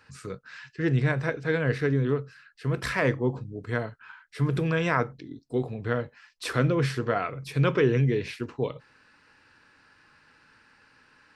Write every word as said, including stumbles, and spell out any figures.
次，就是你看他他刚开始设定的说什么泰国恐怖片，什么东南亚国恐怖片，全都失败了，全都被人给识破了。